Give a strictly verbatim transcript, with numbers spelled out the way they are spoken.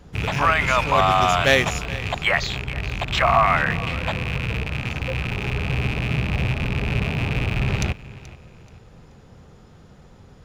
Bring them on. This base. Yes. Charge.